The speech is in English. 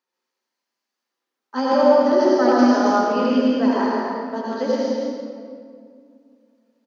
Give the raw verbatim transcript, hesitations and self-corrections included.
I told this myself really bad, but listen.